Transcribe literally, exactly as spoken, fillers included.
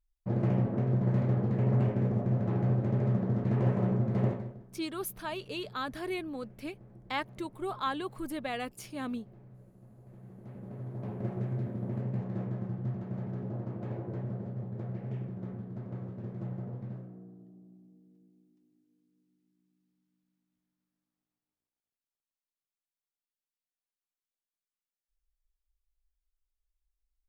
চিরস্থায়ী এই আঁধারের মধ্যে এক টুকরো আলো খুঁজে বেড়াচ্ছি আমি।